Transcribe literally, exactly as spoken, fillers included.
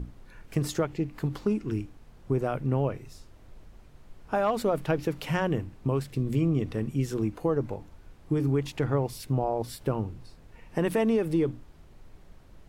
constructed completely without noise. I also have types of cannon, most convenient and easily portable, with which to hurl small stones. And if any of the